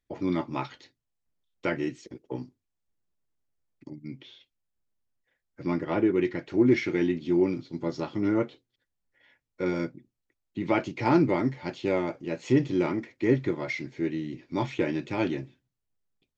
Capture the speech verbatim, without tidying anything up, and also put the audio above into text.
auch nur nach Macht. Da geht's ja drum. Und wenn man gerade über die katholische Religion so ein paar Sachen hört, äh, die Vatikanbank hat ja jahrzehntelang Geld gewaschen für die Mafia in Italien.